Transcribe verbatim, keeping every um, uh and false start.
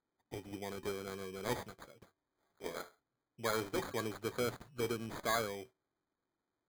if you want to do an anime that else makes sense. Yeah. Whereas this one is the first bid in style